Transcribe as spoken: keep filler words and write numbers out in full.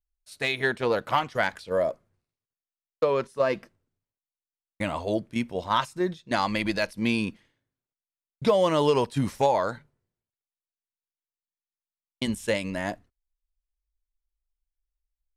stay here till their contracts are up. So it's like, you're going to hold people hostage? Now, maybe that's me going a little too far in saying that.